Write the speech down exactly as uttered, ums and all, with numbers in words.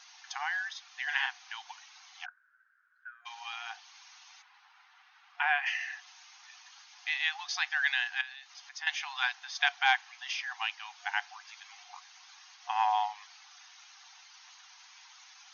retires, they're going to have nobody. Yeah. So, uh, I, it, it looks like they're going to, uh, it's potential that the step back from this year might go backwards even more. Um,